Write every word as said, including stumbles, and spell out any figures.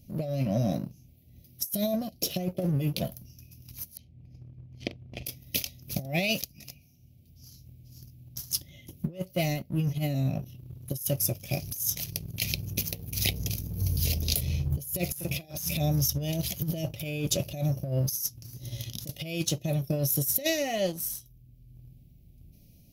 going on. Some type of movement. Alright? With that, you have the Six of Cups. The Six of Cups comes with the Page of Pentacles. The Page of Pentacles that says,